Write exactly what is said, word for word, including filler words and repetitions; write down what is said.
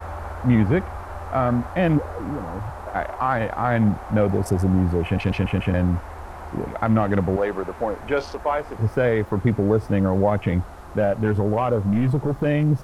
music. Um, and, you know, I, I, I know this as a musician, and I'm not going to belabor the point. Just suffice it to say for people listening or watching that there's a lot of musical things